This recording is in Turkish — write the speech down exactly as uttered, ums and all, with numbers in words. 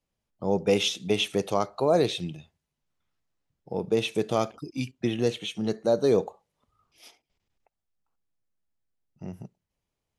O beş beş veto hakkı var ya şimdi. O beş veto hakkı ilk Birleşmiş Milletler'de yok. Hı hı.